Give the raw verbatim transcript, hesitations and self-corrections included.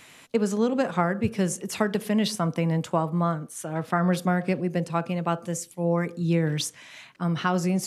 It was a little bit hard because it's hard to finish something in twelve months. Our farmers market, we've been talking about this for years. Um, housing